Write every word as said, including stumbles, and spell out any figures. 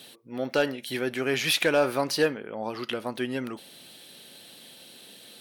montagne qui va durer jusqu'à la vingtième, et on rajoute la vingt et unième, le